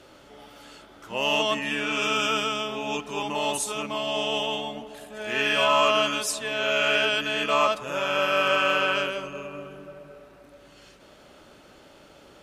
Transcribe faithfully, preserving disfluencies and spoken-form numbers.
Quand Dieu, au commencement, créa le ciel et la terre,